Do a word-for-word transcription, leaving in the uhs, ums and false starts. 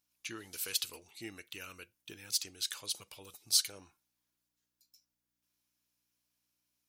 During the festival, Hugh MacDiarmid denounced him as cosmopolitan scum.